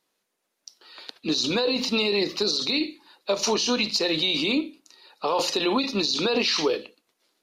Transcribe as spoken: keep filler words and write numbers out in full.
Nezmer i tniri d tiẓgi, afus ur yettergigi, ɣef telwit nezmer i ccwal.